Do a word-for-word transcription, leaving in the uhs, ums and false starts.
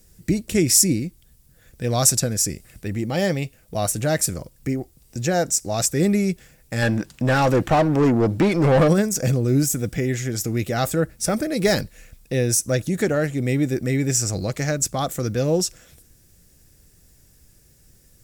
beat K C, they lost to Tennessee. They beat Miami, lost to Jacksonville. Beat the Jets, lost to Indy, and now they probably will beat New Orleans and lose to the Patriots the week after. Something, again, is like you could argue maybe that maybe this is a look-ahead spot for the Bills.